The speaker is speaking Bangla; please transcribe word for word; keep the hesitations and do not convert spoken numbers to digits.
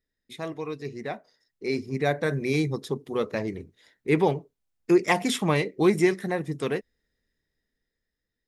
বিশাল বড় যে হীরা, এই হীরাটা নিয়েই হচ্ছে পুরো কাহিনী। এবং ওই একই সময়ে ওই জেলখানার ভিতরে